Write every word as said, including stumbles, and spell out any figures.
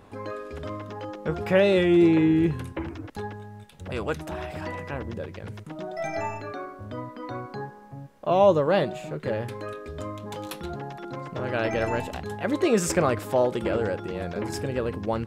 Okay. Wait, what? I gotta read that again. Oh, the wrench. Okay. So now I gotta get a wrench. Everything is just gonna like fall together at the end. I'm just gonna get like one